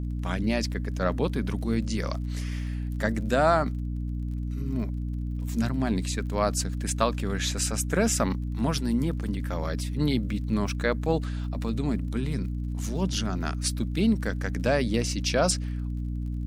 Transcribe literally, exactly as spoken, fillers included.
Понять, как это работает, другое дело. Когда ну, в нормальных ситуациях ты сталкиваешься со стрессом, можно не паниковать, не бить ножкой о пол, а подумать, блин, вот же она, ступенька, когда я сейчас